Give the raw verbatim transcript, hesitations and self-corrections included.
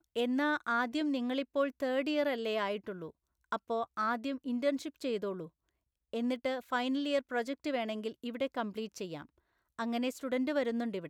എന്നാ ആദ്യം നിങ്ങളിപ്പോൾ തേർഡ് ഇയർ അല്ലേ ആയിട്ടുള്ളൂ അപ്പൊ ആദ്യം ഇന്റേൺഷിപ്പ് ചെയ്തോളൂ എന്നിട്ട് ഫൈനൽ ഇയർ പ്രൊജക്റ്റ് വേണെങ്കില് ഇവിടെ കംപ്ലീറ്റ് ചെയ്യാം അങ്ങനെ സ്റ്റുഡന്റ് വരുന്നുണ്ടിവിടെ